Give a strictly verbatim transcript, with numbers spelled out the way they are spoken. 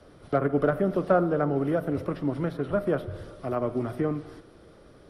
La recuperación total de la movilidad en los próximos meses, gracias a la vacunación